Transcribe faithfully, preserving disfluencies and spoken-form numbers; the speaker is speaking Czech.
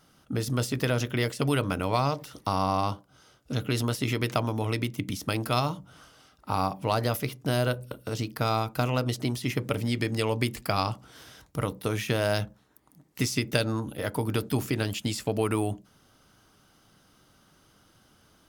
My jsme si teda řekli, jak se bude jmenovat a řekli jsme si, že by tam mohly být ty písmenka a Vláďa Fichtner říká, Karle, myslím si, že první by mělo být K, protože ty si ten, jako kdo tu finanční svobodu